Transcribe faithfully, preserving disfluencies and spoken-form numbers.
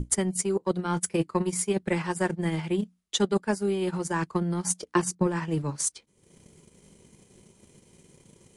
licenciu od Maltskej komisie pre hazardné hry, čo dokazuje jeho zákonnosť a spoľahlivosť.